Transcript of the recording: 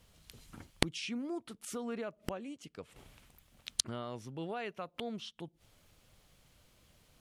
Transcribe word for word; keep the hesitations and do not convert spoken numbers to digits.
почему-то целый ряд политиков забывает о том, что